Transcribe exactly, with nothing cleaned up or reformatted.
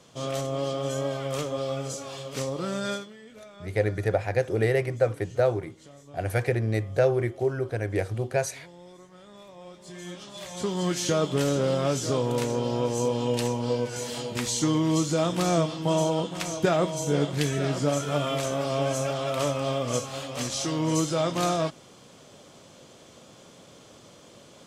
دي كانت بتبقى حاجات قليلة جدا في الدوري. انا فاكر ان الدوري كله كانوا بياخدوه كسح. تو شب عذاب میسوزم اما دم نمیزنم میسوزم